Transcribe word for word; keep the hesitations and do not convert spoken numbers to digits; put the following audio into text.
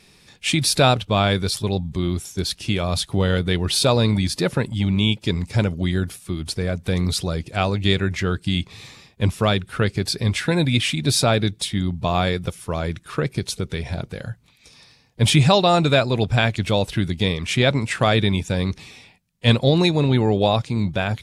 she'd stopped by this little booth, this kiosk, where they were selling these different unique and kind of weird foods. They had things like alligator jerky and fried crickets. And Trinity, she decided to buy the fried crickets that they had there. And she held on to that little package all through the game. She hadn't tried anything. And only when we were walking back